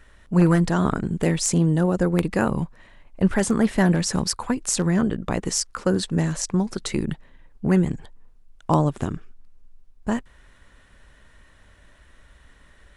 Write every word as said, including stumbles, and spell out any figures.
We went on. There seemed no other way to go, and presently found ourselves quite surrounded by this closed-massed multitude, women, all of them. But